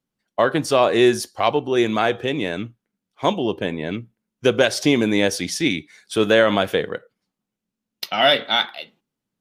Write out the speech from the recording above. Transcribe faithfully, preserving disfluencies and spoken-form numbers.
Arkansas is probably, in my opinion, humble opinion, the best team in the S E C. So they are my favorite. All right. I,